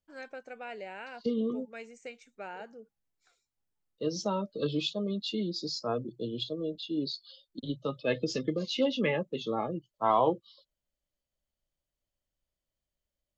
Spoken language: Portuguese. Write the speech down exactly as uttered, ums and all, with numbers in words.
né, para trabalhar, um Sim, pouco mais incentivado. exato, é justamente isso, sabe? É justamente isso. E tanto é que eu sempre bati as metas lá e tal.